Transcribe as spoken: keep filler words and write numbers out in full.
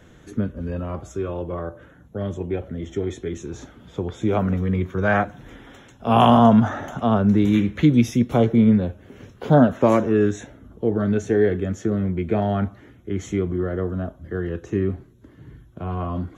And then obviously all of our runs will be up in these joist spaces. So we'll see how many we need for that. Um, on the P V C piping, the current thought is over in this area, again, ceiling will be gone. A C will be right over in that area too. Um,